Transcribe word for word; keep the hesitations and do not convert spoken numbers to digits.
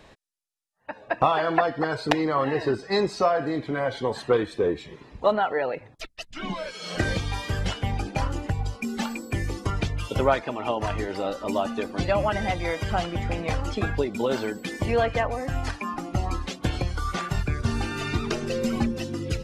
Hi, I'm Mike Massimino, and this is Inside the International Space Station. Well, not really. But the ride coming home, I hear, is a, a lot different. You don't want to have your tongue between your teeth. Complete blizzard. Do you like that word?